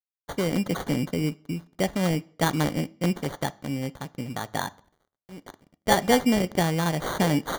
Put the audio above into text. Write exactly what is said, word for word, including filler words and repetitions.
Really interesting. So you, you definitely got my in- interest up when you were talking about that. That does make a lot of sense.